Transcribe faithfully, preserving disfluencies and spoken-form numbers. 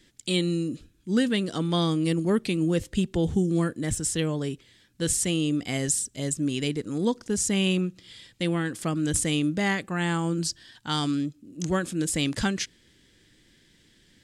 in living among and working with people who weren't necessarily the same as as me. They didn't look the same. They weren't from the same backgrounds, um, weren't from the same country.